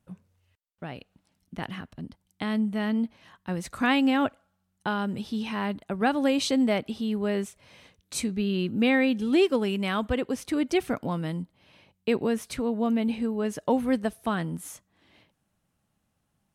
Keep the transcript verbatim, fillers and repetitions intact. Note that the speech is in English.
Right. That happened. And then I was crying out. Um, he had a revelation that he was to be married legally now, but it was to a different woman. It was to a woman who was over the funds.